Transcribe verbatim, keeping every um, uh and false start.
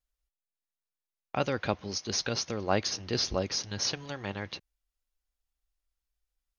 Other couples discuss their likes and dislikes in a similar manner to